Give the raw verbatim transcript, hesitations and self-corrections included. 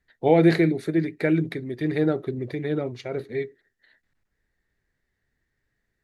هو دخل وفضل يتكلم كلمتين هنا وكلمتين هنا ومش عارف ايه.